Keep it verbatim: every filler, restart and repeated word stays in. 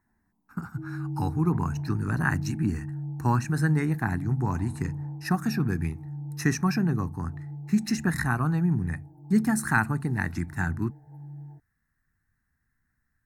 آهو رو باش، جونور عجیبیه. پاش مثل نی قلیون باریکه. شاخشو ببین، چشماشو نگاه کن، هیچیش به خرا نمیمونه. یکی از خرها که نجیب تر بود